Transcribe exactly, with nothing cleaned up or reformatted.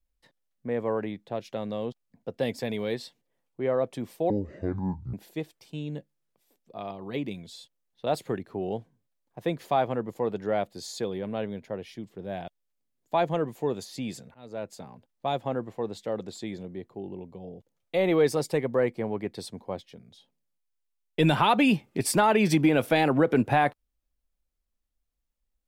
May have already touched on those, but thanks anyways. We are up to four hundred fifteen uh, ratings, so that's pretty cool. I think five hundred before the draft is silly. I'm not even going to try to shoot for that. five hundred before the season. How's that sound? five hundred before the start of the season would be a cool little goal. Anyways, let's take a break and we'll get to some questions. In the hobby, it's not easy being a fan of ripping pack.